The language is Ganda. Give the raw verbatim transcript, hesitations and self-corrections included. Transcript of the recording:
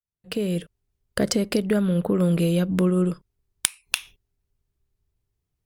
keeru kateekeddwa mu nkulungo eya bbululu.